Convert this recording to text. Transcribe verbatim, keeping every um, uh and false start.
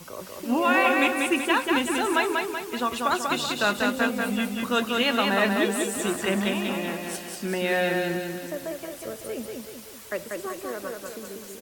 Ouais, mais c'est calme, mais ça, même, même, genre, je pense que je suis en train de faire du progrès dans ma vie, c'est très bien, mais... euh...